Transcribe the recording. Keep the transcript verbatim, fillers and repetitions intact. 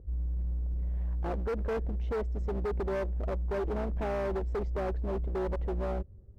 Uh, good girth of chest is indicative of great lung power, which these dogs need to be able to run